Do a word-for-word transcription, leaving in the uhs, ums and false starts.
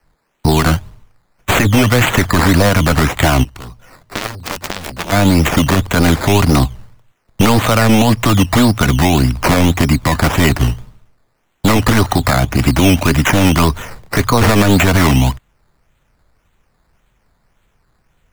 Ora, se Dio veste così l'erba del campo, che domani si getta nel forno, non farà molto di più per voi, gente di poca fede. Non preoccupatevi dunque dicendo che cosa mangeremo,